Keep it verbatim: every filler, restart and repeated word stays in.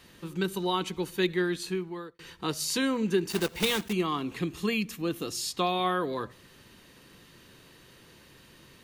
of mythological figures who were assumed into the pantheon, complete with a star or